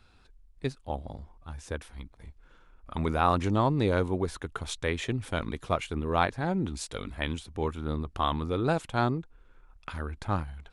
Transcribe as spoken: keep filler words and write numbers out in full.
"Is all," I said faintly. And with Algernon, the over-whiskered crustacean, firmly clutched in the right hand, and Stonehenge supported in the palm of the left hand, I retired.